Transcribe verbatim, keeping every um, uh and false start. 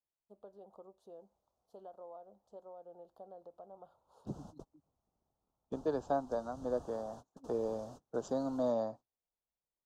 Se perdió en corrupción, se la robaron, se robaron el canal de Panamá. Qué interesante, ¿no? Mira que, que recién me,